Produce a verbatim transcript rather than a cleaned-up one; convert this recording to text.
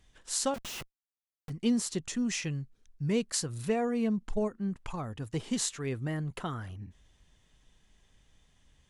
Such an institution makes a very important part of the history of mankind.